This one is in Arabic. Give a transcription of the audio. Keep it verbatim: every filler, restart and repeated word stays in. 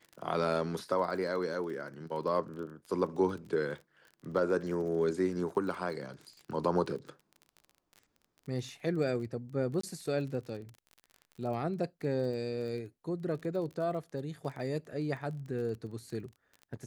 على مستوى عالي أوي أوي يعني. الموضوع بيتطلب جهد بدني وذهني وكل حاجة يعني. موضوع متعب. ماشي، حلو قوي. طب بص السؤال ده، طيب لو عندك آه، قدرة كده وتعرف تاريخ وحياة أي حد آه، تبص له،